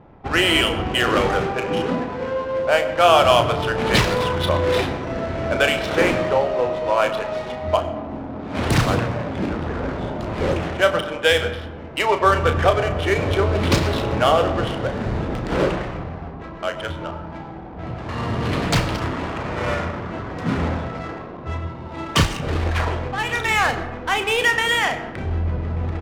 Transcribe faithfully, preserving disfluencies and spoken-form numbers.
Real hero depiction. Thank God Officer Davis was on the scene, and that he saved all those lives in spite. Jefferson Davis, you have earned the coveted J. Jonah Jameson nod of respect. I just nodded. Spider-Man! I need a minute!